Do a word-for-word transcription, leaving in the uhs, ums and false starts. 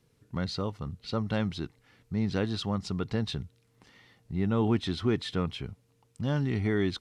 myself, and sometimes it means I just want some attention. You know which is which, don't you? Well, you hear his